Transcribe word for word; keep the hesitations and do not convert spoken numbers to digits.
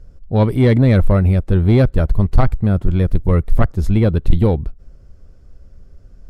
Och av egna erfarenheter vet jag att kontakt med Athletic Work faktiskt leder till jobb.